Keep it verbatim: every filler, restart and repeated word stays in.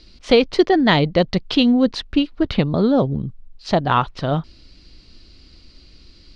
"Say to the knight that the king would speak with him alone," said Arthur.